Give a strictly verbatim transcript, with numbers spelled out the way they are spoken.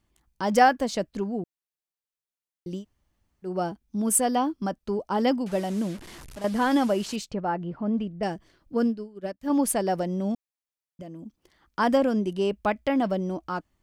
ಅಜಾತಶತ್ರುವು ಲಿರುವ ಮುಸಲ ಮತ್ತು ಅಲಗುಗಳನ್ನು ಪ್ರಧಾನ ವೈಶಿಷ್ಟ್ಯವಾಗಿ ಹೊಂದಿದ್ದ ಒಂದು ರಥಮುಸಲವನ್ನೂ ಹೊಂದಿದ್ದನು, ಅದರೊಂದಿಗೆ ಪಟ್ಟಣವನ್ನು ಆಕ್ರಮಿಸಿದನು.